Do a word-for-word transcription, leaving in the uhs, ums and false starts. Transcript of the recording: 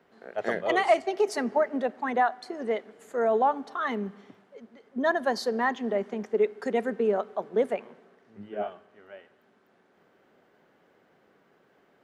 at the most. And I think it's important to point out, too, that for a long time, none of us imagined, I think, that it could ever be a, a living. Yeah, you're right.